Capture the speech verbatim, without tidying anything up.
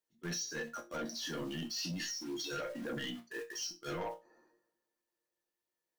queste apparizioni si diffuse rapidamente e superò